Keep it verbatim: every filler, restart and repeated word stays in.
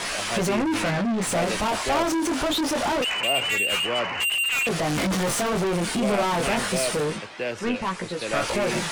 His own firm, he said, bought thousands of bushels of oats, put them into the celebrated Eagle Eye breakfast food, three packages for a quarter.